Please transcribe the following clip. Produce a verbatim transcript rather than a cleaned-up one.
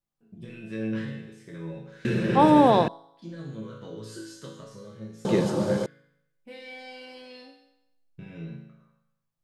全然ないんですけど、ああ、好きなもの、やっぱお寿司とかその辺好きですかね。へえ。うん。